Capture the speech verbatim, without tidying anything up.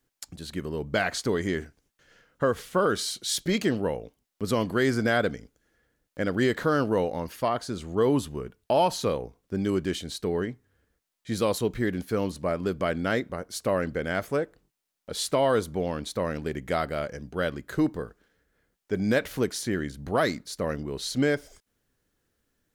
just give a little backstory here. Her first speaking role was on Grey's Anatomy and a reoccurring role on Fox's Rosewood, also the New Edition story. She's also appeared in films by Live by Night, by, starring Ben Affleck, A Star is Born, starring Lady Gaga and Bradley Cooper, the Netflix series Bright, starring Will Smith,